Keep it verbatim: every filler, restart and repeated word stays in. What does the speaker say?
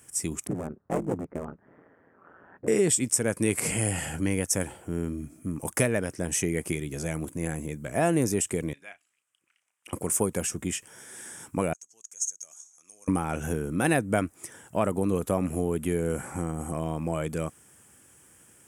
van, egyedike van. És itt szeretnék még egyszer a kellemetlenségekért így az elmúlt néhány hétben elnézést kérni, de akkor folytassuk is magát a podcastet a normál menetben. Arra gondoltam, hogy a, majd a